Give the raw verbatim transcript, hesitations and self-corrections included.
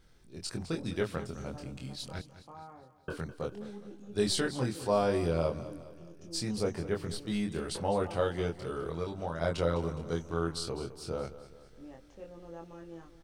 It's completely different than hunting geese. Not different, but they certainly fly, um, it seems like a different speed. They're a smaller target. They're a little more agile than the big birds, so it's... Uh,